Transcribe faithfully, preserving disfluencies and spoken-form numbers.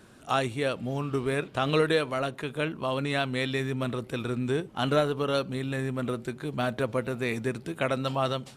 ஆகிய மூன்று பேர் தங்களுடைய வழக்குகள் வவுனியா மேல் நீதிமன்றத்திலிருந்து அனுராதபுர மேல் நீதிமன்றத்துக்கு மாற்றப்பட்டதை எதிர்த்து கடந்த மாதம்